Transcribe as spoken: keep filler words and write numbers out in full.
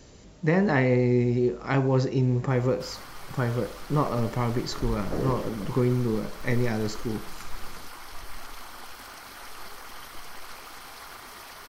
then I I was in private private not a public school ah, not going to any other school.